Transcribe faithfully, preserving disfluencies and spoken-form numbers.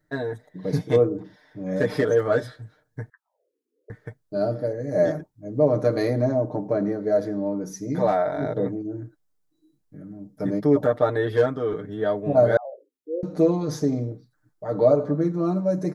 É, com a esposa. tem que É, levar. não, cara, é, é bom também, né? Uma companhia, viagem longa assim, Claro. super, né? Eu não- E também. tu tá planejando ir a algum Cara, lugar? eu tô assim, agora pro meio do ano vai ter